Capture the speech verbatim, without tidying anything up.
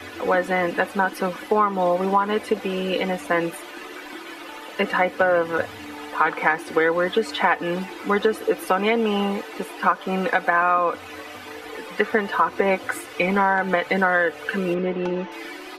wasn't, that's not so formal. We want it to be, in a sense, a type of podcast where we're just chatting. We're just, it's Sonia and me just talking about different topics in our in our community,